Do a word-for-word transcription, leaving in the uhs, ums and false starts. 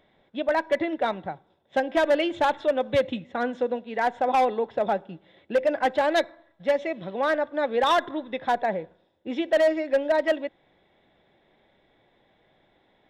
ये बड़ा कठिन काम था। संख्या भले ही सात सौ नब्बे थी सांसदों की, राज्यसभा और लोकसभा की, लेकिन अचानक जैसे भगवान अपना विराट रूप दिखाता है, इसी तरह से गंगा जल